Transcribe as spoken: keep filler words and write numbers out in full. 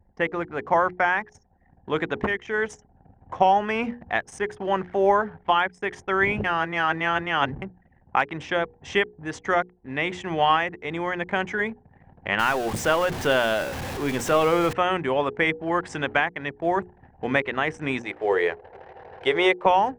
take a look at the Carfax, look at the pictures, call me at six one four, five six three, nyan, nyan, nyan, nyan. I can ship, ship this truck nationwide, anywhere in the country, and I will sell it. Uh, we can sell it over the phone, do all the paperwork, send it back and forth. We'll make it nice and easy for you. Give me a call.